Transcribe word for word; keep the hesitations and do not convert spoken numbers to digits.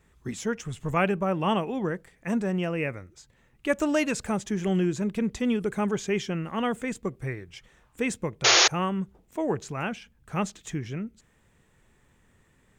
Research was provided by Lana Ulrich and Danielle Evans. Get the latest constitutional news and continue the conversation on our Facebook page, facebook.com forward slash Constitution.